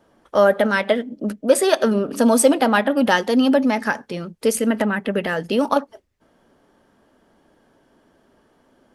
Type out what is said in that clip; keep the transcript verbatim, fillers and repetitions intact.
और टमाटर, वैसे अम, समोसे में टमाटर कोई डालता नहीं है बट मैं खाती हूँ तो इसलिए मैं टमाटर भी डालती हूँ। और